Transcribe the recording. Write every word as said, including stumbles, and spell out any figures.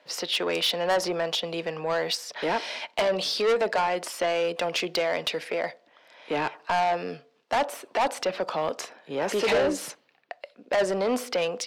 situation, and as you mentioned, even worse. Yeah. And hear the guides say, don't you dare interfere. Yeah. Um, that's, that's difficult. Yes, because it is. As an instinct,